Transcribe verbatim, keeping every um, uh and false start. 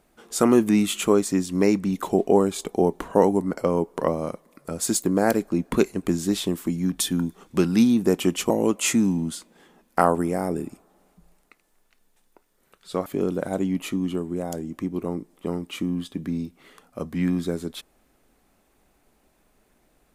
Some of these choices may be coerced or program, uh, uh, uh, systematically put in position for you to believe that your child choose our reality. So I feel that how do you choose your reality? People don't don't choose to be abused as a child.